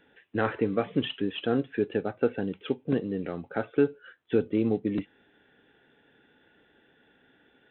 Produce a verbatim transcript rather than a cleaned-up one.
Nach dem Waffenstillstand führte Watter seine Truppen in den Raum Kassel zur Demobilisierung.